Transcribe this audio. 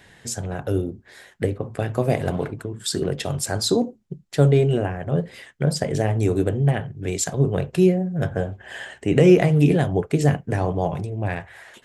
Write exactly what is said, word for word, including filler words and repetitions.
rằng là ừ đây có vai có vẻ là một cái câu sự lựa chọn sáng suốt, cho nên là nó nó xảy ra nhiều cái vấn nạn về xã hội ngoài kia. Thì đây anh nghĩ là một cái dạng đào mỏ, nhưng mà